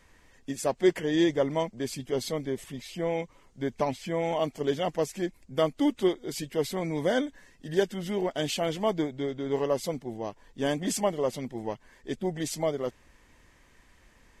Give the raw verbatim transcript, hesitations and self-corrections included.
Et ça peut créer également des situations de friction, de tension entre les gens, parce que dans toute situation nouvelle, il y a toujours un changement de, de, de, de relation de pouvoir. Il y a un glissement de relation de pouvoir. Et tout glissement de la